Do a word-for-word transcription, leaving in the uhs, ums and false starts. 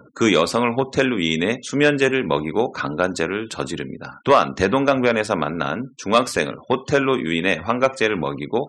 그 여성을 호텔로 위인해 수면제를 먹이고 강간죄를 저지릅니다. 또한 대동강변에서 만난 중학생을 호텔로 유인해 환각죄를 먹이고